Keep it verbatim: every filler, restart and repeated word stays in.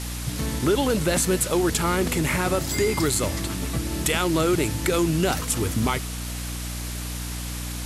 Little investments over time can have a big result. Download and go nuts with Microsoft.